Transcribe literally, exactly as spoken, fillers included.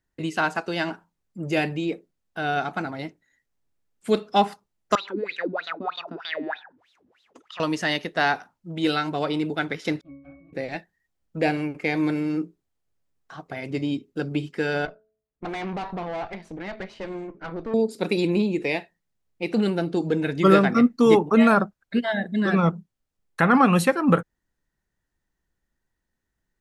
Jadi salah satu yang jadi, eee, apa namanya, food of thought juga ya buat aku gitu, kayak kalau misalnya kita bilang bahwa ini bukan passion gitu ya, dan kayak men apa ya, jadi lebih ke menembak bahwa, eh sebenarnya passion aku tuh seperti ini gitu ya, itu belum tentu bener juga Belum kan ya. tentu, Jadinya benar, benar benar. benar. Karena manusia kan ber